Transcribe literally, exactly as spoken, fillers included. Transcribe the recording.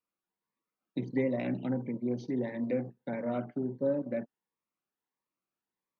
If they land on a previously landed paratrooper, that